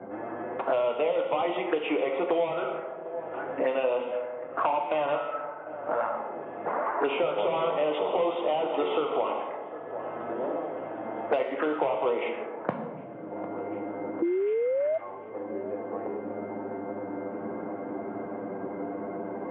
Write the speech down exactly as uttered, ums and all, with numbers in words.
Uh, they're advising that you exit the water in a calm manner. The sharks are as close as the surf line. Thank you for your cooperation.